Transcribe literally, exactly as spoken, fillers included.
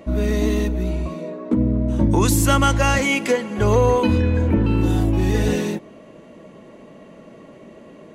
baby. Usama kahike no.